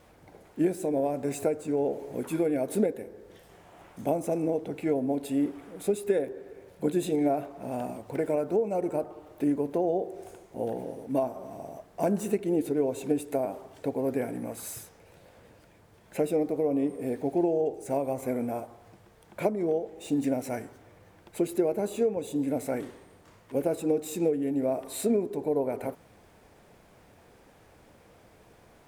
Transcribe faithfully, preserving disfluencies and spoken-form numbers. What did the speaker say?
イエス様は弟子たちを一度に集めて晩餐の時を持ち、そしてご自身がこれからどうなるかということを、まあ、暗示的にそれを示したところであります。最初のところに、心を騒がせるな、神を信じなさい、そして私をも信じなさい、私の父の家には住むところがたく